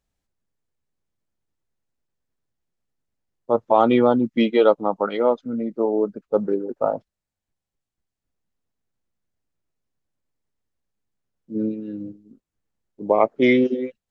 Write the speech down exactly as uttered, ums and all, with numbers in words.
पर पानी वानी पी के रखना पड़ेगा उसमें, नहीं तो वो दिक्कत दे देता है। हम्म, बाकी